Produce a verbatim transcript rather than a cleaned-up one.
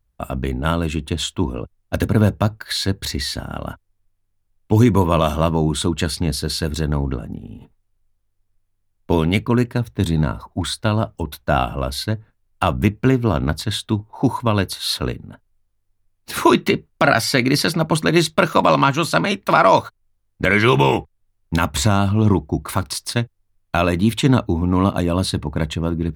a aby náležitě stuhl, a teprve pak se přisála. Pohybovala hlavou současně se sevřenou dlaní. Po několika vteřinách ustala, odtáhla se a vyplivla na cestu chuchvalec slin. Fuj, ty prase, kdy ses naposledy sprchoval, máš ho samej tvaroch. Drž hubu! Napřáhl ruku k facce, ale dívčina uhnula a jala se pokračovat, kde